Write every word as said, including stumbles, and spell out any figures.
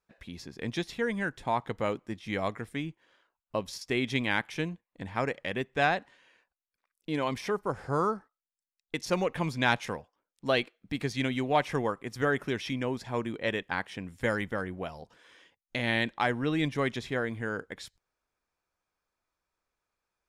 pieces. And just hearing her talk about the geography of staging action and how to edit that, you know, I'm sure for her, it somewhat comes natural. Like, because, you know, you watch her work, it's very clear she knows how to edit action very, very well. And I really enjoyed just hearing her explain